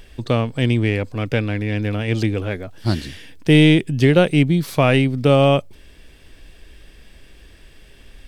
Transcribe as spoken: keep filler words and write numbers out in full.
ਤਾਂ ਐਨੀਵੇ ਆਪਣਾ ten ninety nine ਦੇਣਾ ਇਲੀਗਲ ਹੈਗਾ। ਹਾਂਜੀ। ਅਤੇ ਜਿਹੜਾ ਏ ਬੀ ਫਾਈਵ ਦਾ